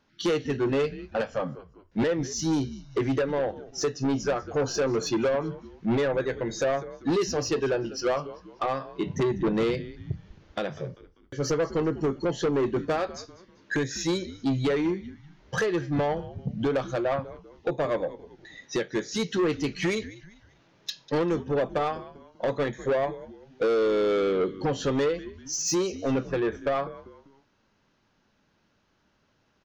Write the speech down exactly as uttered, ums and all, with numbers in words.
qui a été donné à la femme. Même si, évidemment, cette mitzvah concerne aussi l'homme, mais on va dire comme ça, l'essentiel de la mitzvah a été donné à la femme. Il faut savoir qu'on ne peut consommer de pâte que si il y a eu prélèvement de la challah auparavant. C'est-à-dire que si tout a été cuit, on ne pourra pas, encore une fois, euh, consommer si on ne prélève pas